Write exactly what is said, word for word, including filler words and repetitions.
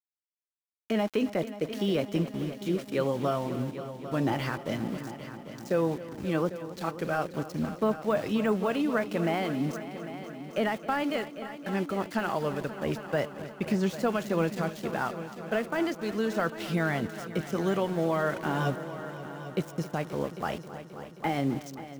And I think that's the key. I think we do feel alone when that happens. So, you know, let's talk about what's in the book. What, you know, what do you recommend? And I find it, and I'm going kind of all over the place, but because there's so much I want to talk to you about. But I find as we lose our parents, it's a little more of, it's the cycle of life. And